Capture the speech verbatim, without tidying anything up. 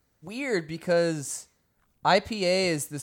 weird because I P A is this